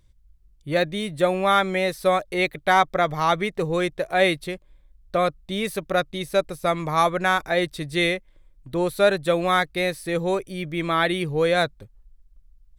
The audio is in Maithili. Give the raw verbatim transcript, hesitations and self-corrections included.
यदि जौआँ मे सँ एकटा प्रभावित होइत अछि, तँ तीस प्रतिशत सम्भावना अछि जे दोसर जौआँकेँ सेहो ई बीमारी होयत।